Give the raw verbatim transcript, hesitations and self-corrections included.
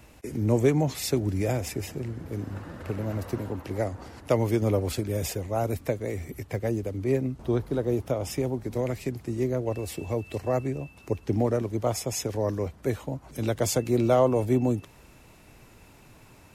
No vemos seguridad, ese es el, el problema, nos tiene complicado. Estamos viendo la posibilidad de cerrar esta, esta calle también. Tú ves que la calle está vacía porque toda la gente llega, guarda sus autos rápido, por temor a lo que pasa, se roban los espejos. En la casa aquí al lado los vimos.